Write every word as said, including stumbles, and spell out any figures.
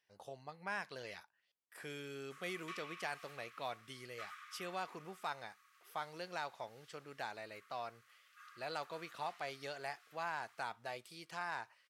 คมมากๆเลยอ่ะคือไม่รู้จะวิจารณ์ตรงไหนก่อนดีเลยอ่ะเชื่อว่าคุณผู้ฟังอ่ะฟังเรื่องราวของชนดูดะหลายๆตอนแล้วเราก็วิเคราะห์ไปเยอะแล้วว่าตราบใดที่ถ้า